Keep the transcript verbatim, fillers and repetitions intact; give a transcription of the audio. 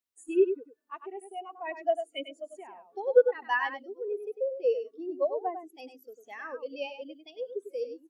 a crescer na parte da assistência social. Todo o trabalho do município inteiro que envolva a assistência social, ele, é, ele tem que ser